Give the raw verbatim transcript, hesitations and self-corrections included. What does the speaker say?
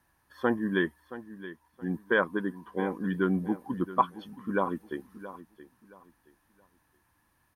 singulet, singulet, d'une paire d'électrons lui donne beaucoup de particularité.